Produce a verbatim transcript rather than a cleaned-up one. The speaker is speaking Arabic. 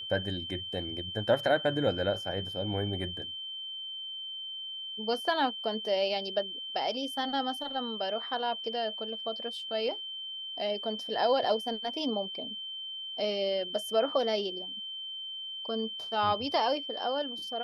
بادل جدا جدا. تعرف تلعب بادل ولا لا؟ صحيح ده سؤال مهم جدا. بص انا كنت يعني بد- بقالي سنة مثلا بروح العب كده كل فترة شوية. آه، كنت في الاول او سنتين ممكن. آه، بس بروح قليل يعني. كنت عبيطة قوي في الاول بصراحة.